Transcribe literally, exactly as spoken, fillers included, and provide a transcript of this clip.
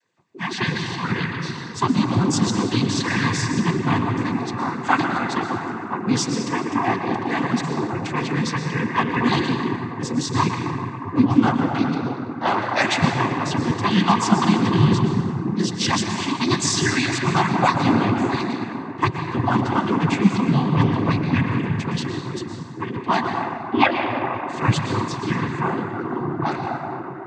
First,